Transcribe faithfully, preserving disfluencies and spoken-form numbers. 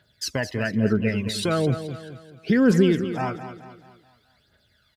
expected at Notre Dame. So here is the uh,